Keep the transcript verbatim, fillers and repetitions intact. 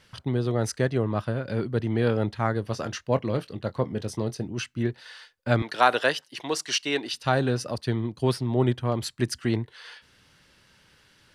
mir sogar 'n Schedule mache, äh, über die mehreren Tage, was an Sport läuft und da kommt mir das neunzehn Uhr Spiel, ähm, grade recht. Ich muss gestehen, ich teile es auf dem großen Monitor am Splitscreen